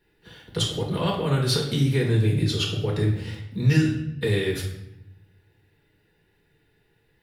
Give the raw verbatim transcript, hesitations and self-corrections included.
der skruer den op, og når det så ikke er nødvendigt, så skruer den ned øh,